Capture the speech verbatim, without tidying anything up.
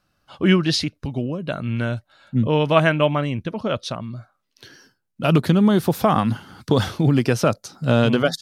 och gjorde sitt på gården. Mm. Och vad hände om man inte var skötsam? Ja, då kunde man ju få fan på olika sätt. Mm. Det värsta